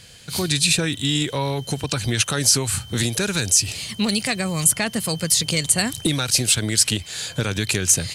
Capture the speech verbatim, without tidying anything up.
Kładzie dzisiaj i o kłopotach mieszkańców w interwencji. Monika Gałązka, T V P trzy Kielce. I Marcin Przemirski, Radio Kielce.